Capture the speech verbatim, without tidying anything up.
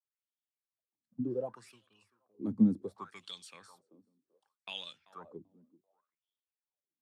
Kdo teda postoupil? Nakonec postoupil Kansas, ale to jako